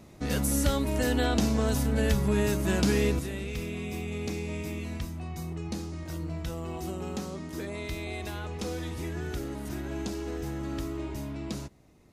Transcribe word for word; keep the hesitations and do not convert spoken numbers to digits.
It's something I must live with every day, and all the pain I put you through.